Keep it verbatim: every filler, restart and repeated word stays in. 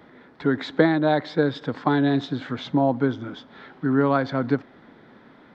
to expand access to finances for small business. We realize how difficult